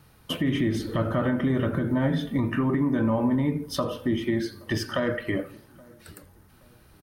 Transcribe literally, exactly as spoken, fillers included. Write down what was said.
Subspecies are currently recognized, including the nominate subspecies described here.